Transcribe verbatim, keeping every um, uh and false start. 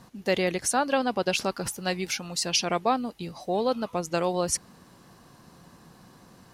Дарья Александровна подошла к остановившемуся шарабану и холодно поздоровалась.